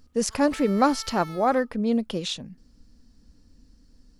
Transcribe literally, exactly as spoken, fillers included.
This country must have water communication.